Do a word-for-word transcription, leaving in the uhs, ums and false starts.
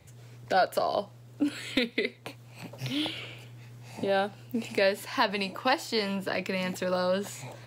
That's all. Yeah, if you guys have any questions, I can answer those.